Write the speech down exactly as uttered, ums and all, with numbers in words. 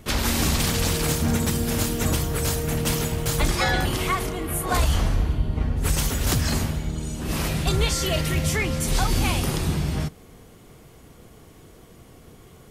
Initiate retreat! Okay!